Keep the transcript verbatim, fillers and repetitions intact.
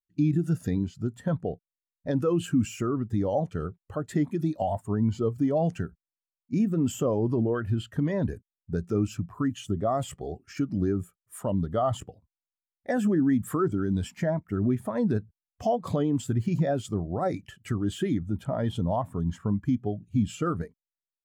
eat of the things of the temple, and those who serve at the altar partake of the offerings of the altar. Even so the Lord has commanded that those who preach the gospel should live from the gospel. As we read further in this chapter, we find that Paul claims that he has the right to receive the tithes and offerings from people he's serving.